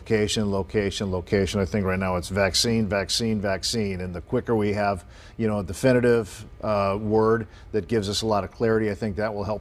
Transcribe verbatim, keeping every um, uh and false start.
Location, location, location. I think right now it's vaccine, vaccine, vaccine. And the quicker we have, you know, a definitive uh, word that gives us a lot of clarity, I think that will help